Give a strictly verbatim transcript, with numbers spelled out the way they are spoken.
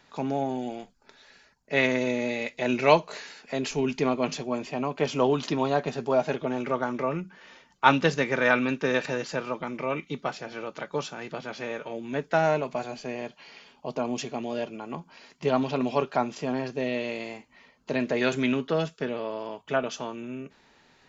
como eh, el rock en su última consecuencia, ¿no? Que es lo último ya que se puede hacer con el rock and roll antes de que realmente deje de ser rock and roll y pase a ser otra cosa, y pase a ser o un metal o pase a ser otra música moderna, ¿no? Digamos, a lo mejor canciones de treinta y dos minutos, pero claro, son